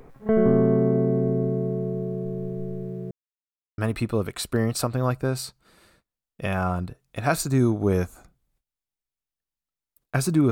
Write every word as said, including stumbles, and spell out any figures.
Many people have experienced something like this, and it has to do with has to do with